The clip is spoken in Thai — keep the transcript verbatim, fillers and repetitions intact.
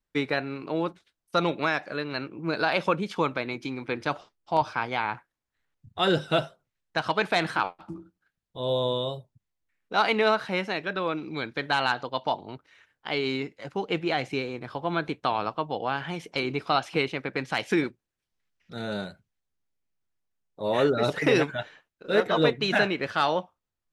คุยกันโอ้สนุกมากเรื่องนั้นเหมือนแล้วไอ้คนที่ชวนไปเนี่ยจริงๆเป็นเจ้าพ่อขายยาอ๋อเหรอแต่เขาเป็นแฟนคลับอ๋อแล้วไอ้เนื้อเคสเนี่ยก็โดนเหมือนเป็นดาราตัวกระป๋องไอ้ไอ้พวก เอฟ บี ไอ ซี ไอ เอเนี่ยเขาก็มาติดต่อแล้วก็บอกว่าให้ไอ้นิโคลัสเคจเนี่ยไปเป็นสายสืบเอออ๋อเหรอเป็นสืบเป็นอย่างนั้นเหรอเอ้ยแล้วก็ไปตีตลกมากสนิทกับเขา